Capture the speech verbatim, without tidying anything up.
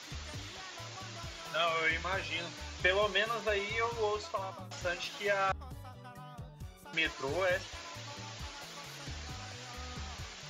Não, eu imagino. Pelo menos aí eu ouço falar bastante que a metrô é